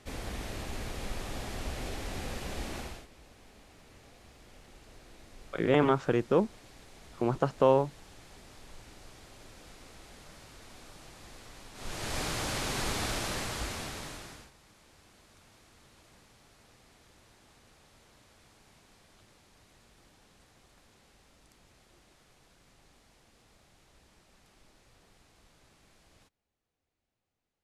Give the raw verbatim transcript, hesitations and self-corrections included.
Muy bien, Mafer, ¿y tú? ¿Cómo estás todo?